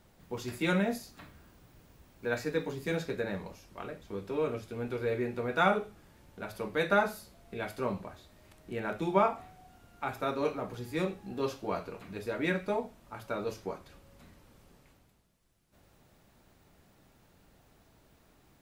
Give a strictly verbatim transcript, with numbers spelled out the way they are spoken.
posiciones, de las siete posiciones que tenemos, ¿vale? Sobre todo en los instrumentos de viento metal, las trompetas y las trompas. Y en la tuba hasta la posición dos cuatro, desde abierto hasta dos cuatro.